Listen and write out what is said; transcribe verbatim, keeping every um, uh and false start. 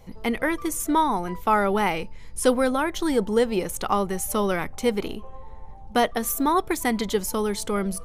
and Earth is small and far away, so we're largely oblivious to all this solar activity. But a small percentage of solar storms